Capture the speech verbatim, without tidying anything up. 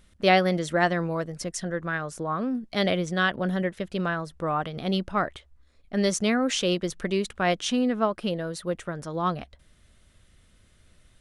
The island is rather more than six hundred miles long, and it is not one hundred fifty miles broad in any part, and this narrow shape is produced by a chain of volcanoes which runs along it.